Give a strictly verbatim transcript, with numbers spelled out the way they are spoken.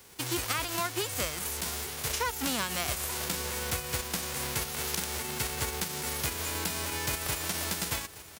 Keep adding more pieces. Trust me on this.